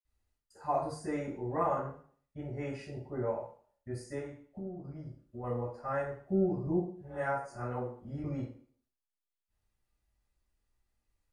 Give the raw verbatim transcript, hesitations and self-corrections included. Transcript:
how to say run in Haitian Creole. You say courir. One more time. Couru, merci. Alors, iri.